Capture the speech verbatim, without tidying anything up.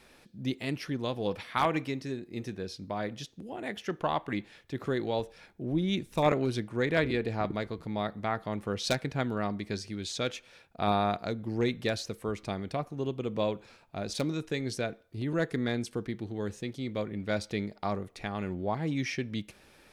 the entry level of how to get into, into this and buy just one extra property to create wealth, we thought it was a great idea to have Michael come back on for a second time around because he was such uh, a great guest the first time, and talk a little bit about uh, some of the things that he recommends for people who are thinking about investing out of town and why you should be